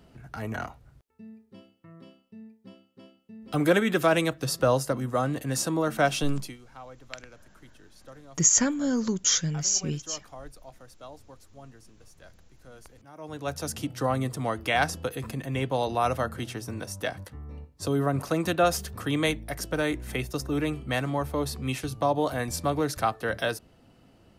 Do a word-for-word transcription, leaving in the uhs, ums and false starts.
I know. I'm going to be dividing up the spells that we run in a similar fashion to how I divided up the creatures. Starting off, ты самая лучшая на свете. Cards off our spells works wonders in this deck because it not only lets us keep drawing into more gas, but it can enable a lot of our creatures in this deck. So we run Cling to Dust, Cremate, Expedite, Faithless Looting, Manamorphose, Mishra's Bauble, and Smuggler's Copter as